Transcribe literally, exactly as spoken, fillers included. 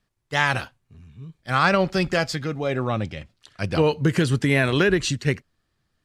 data. Mm-hmm. And I don't think that's a good way to run a game. I don't. Well, because with the analytics, you take